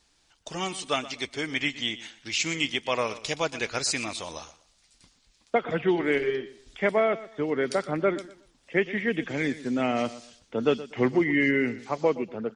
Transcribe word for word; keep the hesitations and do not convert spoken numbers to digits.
Quran Sudan 지게 페미리기 리슈니기 바라 케바데 가르시나 소라 딱 가지고래 케바 저래 딱 한달 개주주디 가르시나 단다 돌부 학바도 단다